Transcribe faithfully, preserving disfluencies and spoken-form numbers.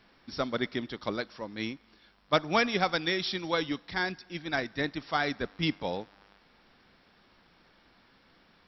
somebody came to collect from me. But when you have a nation where you can't even identify the people,